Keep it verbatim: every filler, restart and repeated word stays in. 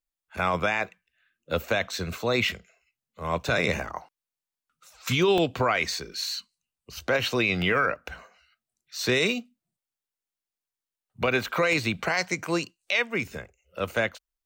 how that affects inflation. I'll tell you how. Fuel prices, especially in Europe. See? But it's crazy. Practically everything affects